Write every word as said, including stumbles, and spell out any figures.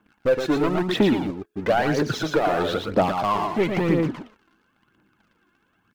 That's the number two, guys cigars dot com.